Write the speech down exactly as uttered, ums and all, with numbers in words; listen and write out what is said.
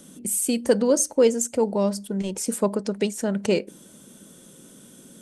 Cita duas coisas que eu gosto nele, se for o que eu tô pensando, que